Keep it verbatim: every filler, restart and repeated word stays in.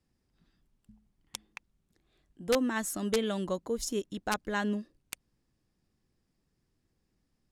Doma sambe longo kofie ipap lanu.